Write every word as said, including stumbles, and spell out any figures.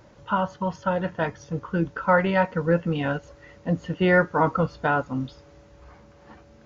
Possible side effects include cardiac arrhythmias and severe bronchospasms.